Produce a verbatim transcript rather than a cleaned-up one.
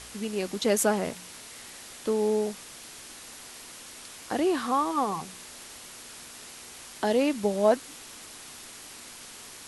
भी नहीं है, कुछ ऐसा है। तो अरे हाँ, अरे बहुत